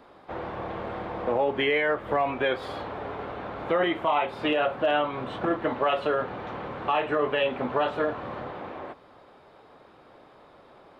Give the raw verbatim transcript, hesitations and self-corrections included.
to hold the air from this thirty-five C F M screw compressor, hydro vane compressor.